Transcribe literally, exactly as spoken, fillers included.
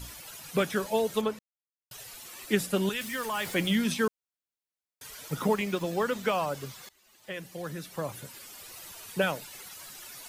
but your ultimate is to live your life and use your according to the Word of God and for His profit. Now,